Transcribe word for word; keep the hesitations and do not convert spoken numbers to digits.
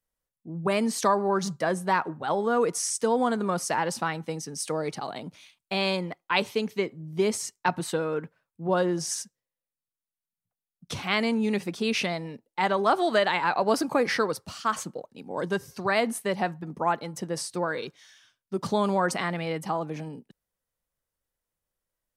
when Star Wars does that well, though, it's still one of the most satisfying things in storytelling. And I think that this episode was canon unification at a level that I, I wasn't quite sure was possible anymore. The threads that have been brought into this story, the Clone Wars animated television